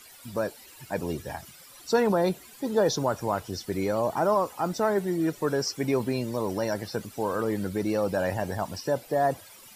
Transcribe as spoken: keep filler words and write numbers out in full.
but I believe that. So anyway, thank you guys so much for watching this video. I don't, I'm sorry for, for this video being a little late. Like I said before earlier in the video that I had to help my stepdad.